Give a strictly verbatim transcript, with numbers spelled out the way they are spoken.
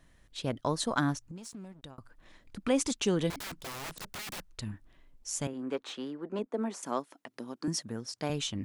She had also asked Miss Murdoch to place the children in care of the conductor, saying that she would meet them herself at the Houghtonsville station.